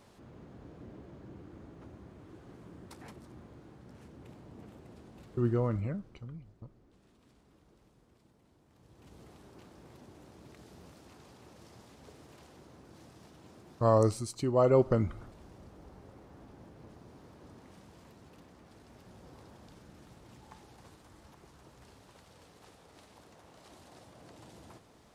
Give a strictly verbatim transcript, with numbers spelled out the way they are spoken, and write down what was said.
Do we go in here? Can we? Oh, this is too wide open.